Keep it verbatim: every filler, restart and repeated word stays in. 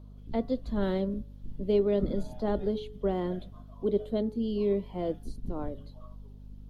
At the time, they were an established brand with a twenty-year head start.